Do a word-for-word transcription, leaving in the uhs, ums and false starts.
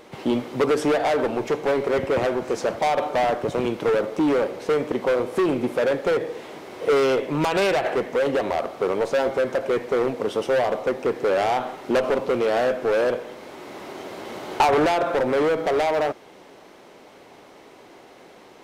Y vos decías algo, muchos pueden creer que es algo que se aparta, que son introvertidos, excéntricos, en fin, diferentes eh, maneras que pueden llamar, pero no se dan cuenta que este es un proceso de arte que te da la oportunidad de poder hablar por medio de palabras